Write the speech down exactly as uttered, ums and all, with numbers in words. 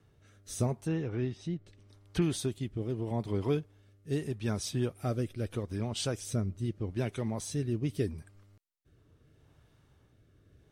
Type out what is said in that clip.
Santé, réussite, tout ce qui pourrait vous rendre heureux et, et bien sûr avec l'accordéon chaque samedi pour bien commencer les week-ends.